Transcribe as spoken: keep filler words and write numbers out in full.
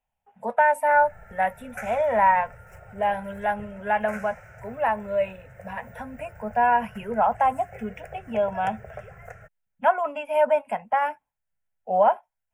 Của ta sao? Là chim sẻ là là là là động vật, cũng là người bạn thân thiết của ta, hiểu rõ ta nhất từ trước đến giờ mà. Nó luôn đi theo bên cạnh ta. Ủa?